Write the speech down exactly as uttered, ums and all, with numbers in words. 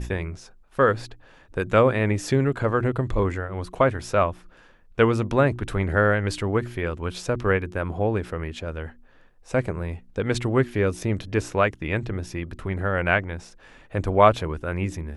things. First, that though Annie soon recovered her composure and was quite herself, there was a blank between her and Mister Wickfield which separated them wholly from each other. Secondly, that Mister Wickfield seemed to dislike the intimacy between her and Agnes, and to watch it with uneasiness.